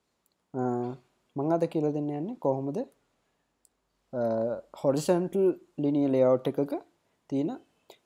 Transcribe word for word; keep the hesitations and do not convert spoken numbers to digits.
මම අද කියලා දෙන්න යන්නේ කොහොමද horizontal linear layout එකක තියෙන